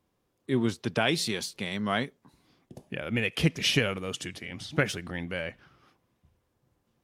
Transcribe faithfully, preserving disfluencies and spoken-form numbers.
it was the diciest game, right? Yeah, I mean, they kicked the shit out of those two teams, especially Green Bay.